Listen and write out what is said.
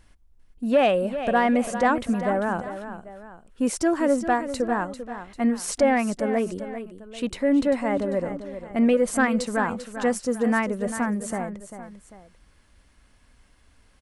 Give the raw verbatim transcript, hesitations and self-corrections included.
Yea, but I misdoubt me thereof. He still had his back to Ralph, and was staring at the lady. She turned her head a little, and made a sign to Ralph, just as the Knight of the Sun said.